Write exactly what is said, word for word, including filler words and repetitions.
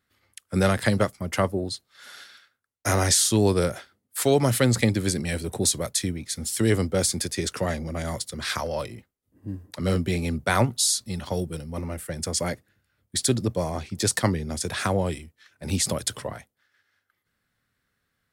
And then I came back from my travels and I saw that four of my friends came to visit me over the course of about two weeks and three of them burst into tears crying when I asked them, how are you? Mm. I remember being in Bounce in Holborn and one of my friends, I was like, we stood at the bar, he'd just come in, I said, how are you? And he started to cry.